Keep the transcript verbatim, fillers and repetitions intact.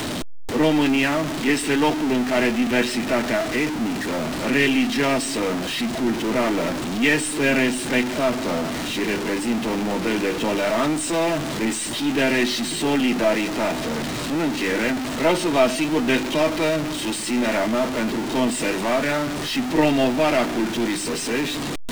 România este locul în care diversitatea etnică, religioasă și culturală este respectată și reprezintă un model de toleranță, deschidere și solidaritate. În încheiere, vreau să vă asigur de toată susținerea mea pentru conservarea și promovarea culturii săsești,